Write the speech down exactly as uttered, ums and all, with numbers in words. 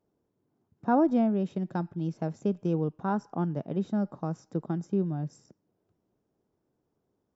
power generation companies have said they will pass on the additional costs to consumers